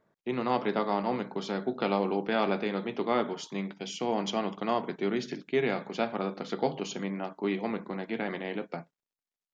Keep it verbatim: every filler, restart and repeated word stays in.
Linnu naabri taga on hommikuse kukelaulu peale teinud mitu kaebust ning Fessoo on saanud ka naabrite juristilt kirja, kus ähvardatakse kohtusse minna, kui hommikune kiremine ei lõpe.